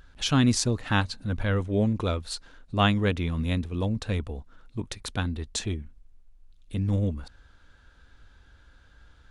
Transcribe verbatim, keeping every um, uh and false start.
A shiny silk hat and a pair of worn gloves, lying ready on the end of a long table, looked expanded too. Enormous.